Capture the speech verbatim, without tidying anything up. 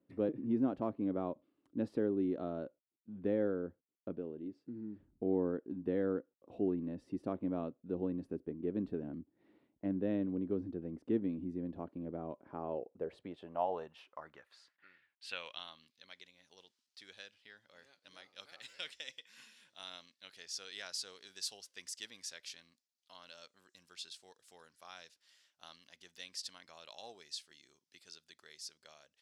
but he's not talking about necessarily uh, their abilities mm-hmm. or their holiness. He's talking about the holiness that's been given to them. And then when he goes into Thanksgiving, he's even talking about how their speech and knowledge are gifts. Mm. So, um, am I getting a little too ahead here, or yeah, am no, I okay? No, yeah. Okay, um, okay. So yeah, so this whole Thanksgiving section on uh, in verses four, four and five, um, I give thanks to my God always for you because of the grace of God